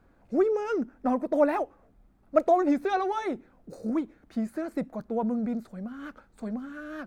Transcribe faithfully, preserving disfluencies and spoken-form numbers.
หุ้ยมึงนอนกูโตแล้วมันโตเป็นผีเสื้อแล้วเว้ยโอ้ยผีเสื้อสิบกว่าตัวมึงบินสวยมากสวยมาก